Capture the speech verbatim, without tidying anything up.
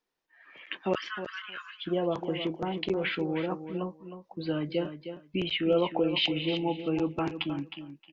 Abakiriya ba Cogebanque bashobora no kuzajya bishyura bakoresheje Mobile Banking